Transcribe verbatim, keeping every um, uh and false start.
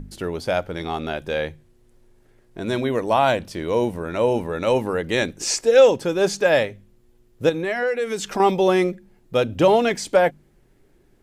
was happening on that day. And then we were lied to over and over and over again. Still to this day, the narrative is crumbling, but don't expect